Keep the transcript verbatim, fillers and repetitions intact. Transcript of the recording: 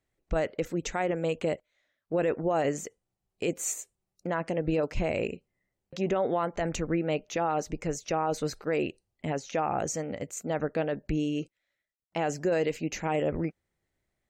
But if we try to make it what it was, it's not going to be okay. You don't want them to remake Jaws because Jaws was great as Jaws, and it's never going to be as good if you try to re-